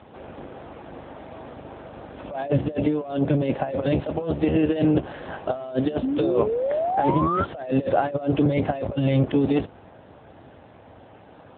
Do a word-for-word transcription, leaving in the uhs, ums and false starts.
files that you want to make hyperlink. Suppose this is in uh, just uh, a huge file that I want to make hyperlink to this